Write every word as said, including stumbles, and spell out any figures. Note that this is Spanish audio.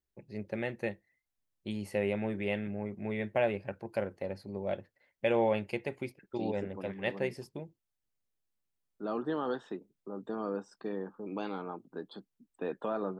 recientemente y se veía muy bien, muy, muy bien para viajar por carretera a esos lugares. Pero ¿en qué te fuiste Sí, tú? se ¿En pone muy camioneta, bonito. dices tú? La última vez sí, la última vez que fui, bueno, no, de hecho, de todas las